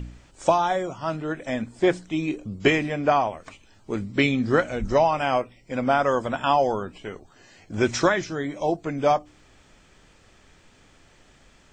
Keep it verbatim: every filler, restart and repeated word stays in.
five hundred fifty billion dollars was being dr- drawn out in a matter of an hour or two. The Treasury opened up